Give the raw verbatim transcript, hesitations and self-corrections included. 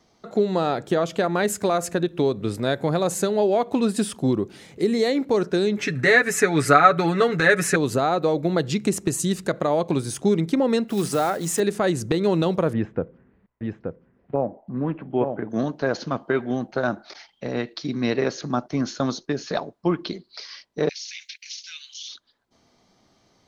Com uma, que eu acho que é a mais clássica de todos, né? Com relação ao óculos escuro. Ele é importante, deve ser usado ou não deve ser usado? Alguma dica específica para óculos escuro? Em que momento usar e se ele faz bem ou não para a vista? vista? Bom, muito boa Bom. pergunta. Essa é uma pergunta é, que merece uma atenção especial. Por quê? É, sempre que estamos